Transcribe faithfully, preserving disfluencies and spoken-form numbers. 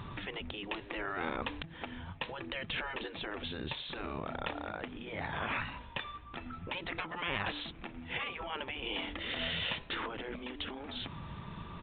finicky with their uh, with their terms and services. So uh, yeah, need to cover my ass. Hey, you wanna be Twitter mutuals?